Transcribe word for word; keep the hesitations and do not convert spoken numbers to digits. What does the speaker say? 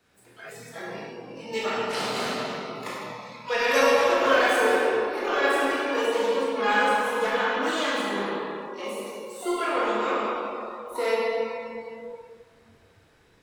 Bueno, luego otro color azul. El color azul pues tiene unos morados que se llama Williams Blue. Es súper bonito. Se